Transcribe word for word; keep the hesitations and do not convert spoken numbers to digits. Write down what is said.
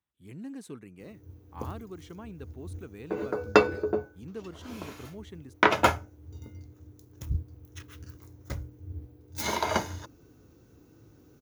என்னங்க சொல்றீங்க? ஆறு வருஷமா இந்த போஸ்ட்ல வேலை பார்த்தும் கூட இந்த வருஷம் நீங்க ப்ரமோஷன் லிஸ்ட்ல